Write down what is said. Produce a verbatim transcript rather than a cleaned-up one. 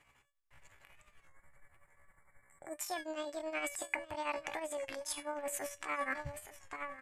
Учебная гимнастика при артрозе плечевого сустава.